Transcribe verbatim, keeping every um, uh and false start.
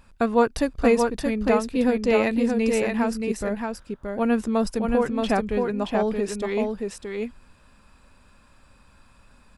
of what took place what between took place Don Quixote between and his niece and housekeeper, and housekeeper, one of the most important, of the most chapters, important in the whole history. In the whole history.